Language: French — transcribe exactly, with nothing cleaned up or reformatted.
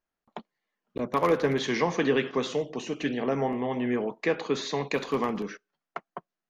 La parole est à Monsieur Jean-Frédéric Poisson, pour soutenir l'amendement numéro quatre cent quatre-vingt-deux.